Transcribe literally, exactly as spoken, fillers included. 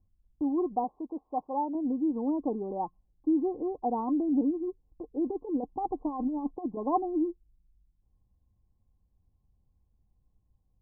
Tour bus च सफरै ने मिगी रोहैं करी ओड़ेआ की जे एह् आरामदेह नेईं ही ते एह्दे च लत्तां पसारने आस्तै जगह नेईं ही।